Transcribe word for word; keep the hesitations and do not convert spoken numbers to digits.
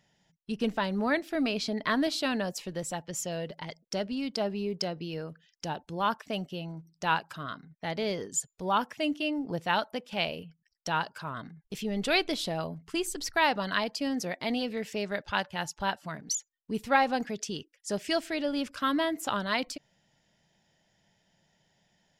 You can find more information and the show notes for this episode at w w w dot block thinking dot com. That is blockthinking without the K. Dot com. If you enjoyed the show, please subscribe on iTunes or any of your favorite podcast platforms. We thrive on critique, so feel free to leave comments on iTunes.